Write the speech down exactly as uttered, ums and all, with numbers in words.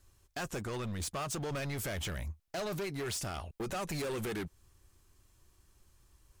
Ethical and responsible manufacturing. Elevate your style without the elevated